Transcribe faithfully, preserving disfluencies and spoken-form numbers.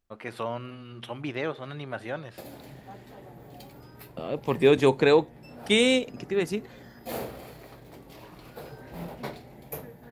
No, que son, son videos, son animaciones. Ay, por Dios, yo creo que... ¿Qué te iba a decir?